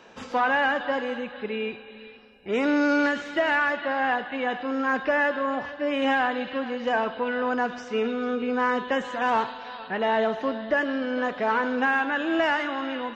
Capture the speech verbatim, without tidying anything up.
الصلاة لذكري إن الساعة آتية أكاد أخفيها لتجزى كل نفس بما تسعى فلا يصدنك عنها من لا يؤمن